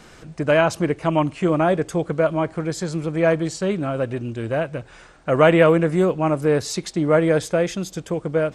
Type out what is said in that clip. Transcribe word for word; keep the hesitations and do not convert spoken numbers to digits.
Did they ask me to come on Q and A to talk about my criticisms of the A B C? No, they didn't do that. A radio interview at one of their sixty radio stations to talk about